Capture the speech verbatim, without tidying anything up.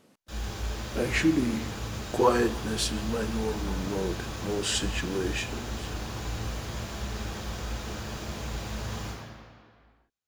Actually, quietness is my normal mode in most situations.